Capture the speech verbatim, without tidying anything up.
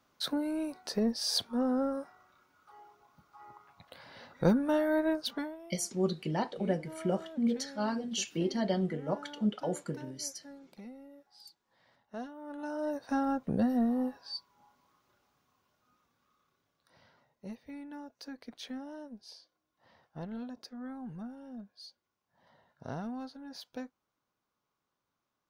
Sweetest smile. Es wurde glatt oder geflochten getragen, später dann gelockt und aufgelöst. If you not took a chance and let the romance, I wasn't expect